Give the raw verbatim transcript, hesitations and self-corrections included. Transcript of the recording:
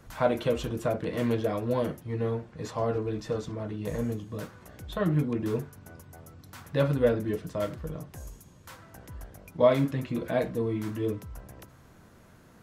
how to capture the type of image I want, you know. It's hard to really tell somebody your image, but certain people do. Definitely rather be a photographer though. Why you think you act the way you do?